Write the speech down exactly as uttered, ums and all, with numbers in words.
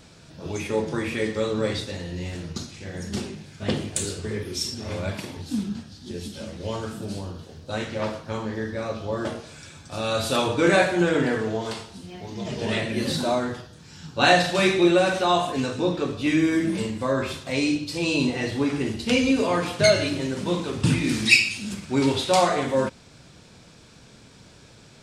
We sure appreciate Brother Ray standing in and sharing. Thank you for the privilege. Oh, that's just uh, wonderful, wonderful. Thank y'all for coming to hear God's Word. Uh, so, good afternoon, everyone. We're going to have to get started. Last week we left off in the book of Jude in verse eighteen. As we continue our study in the book of Jude, we will start in verse